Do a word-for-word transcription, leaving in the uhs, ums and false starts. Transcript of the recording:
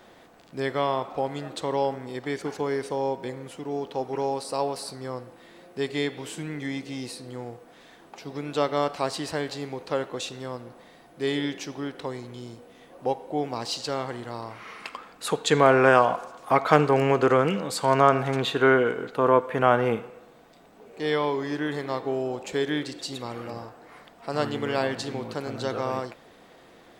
내가 범인처럼 에베소서에서 맹수로 더불어 싸웠으면 내게 무슨 유익이 있으뇨? 죽은 자가 다시 살지 못할 것이면 내일 죽을 터이니 먹고 마시자 하리라. 속지 말라. 악한 동무들은 선한 행실을 더럽히나니 깨어 의를 행하고 죄를 짓지 말라. 하나님을 알지 못하는 자가